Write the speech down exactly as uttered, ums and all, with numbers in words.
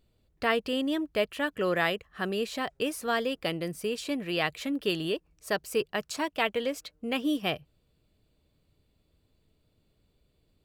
Titanium tetrachloride हमेशा इस वाले कंडेंसेशन रिऐक्शन के लिए सबसे अच्छा कैटेलिस्ट नहीं है।